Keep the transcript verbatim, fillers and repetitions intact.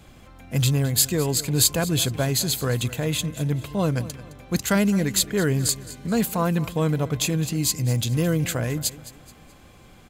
Engineering skills can establish a basis for education and employment. With training and experience, you may find employment opportunities in engineering trades,